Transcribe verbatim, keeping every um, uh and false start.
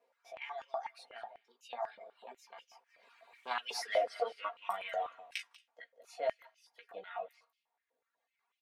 to add a little extra detail and enhancement. And obviously I still got my, uh, the, the tip sticking out.